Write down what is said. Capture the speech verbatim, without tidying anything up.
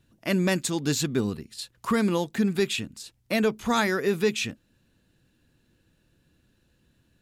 and mental disabilities, criminal convictions, and a prior eviction.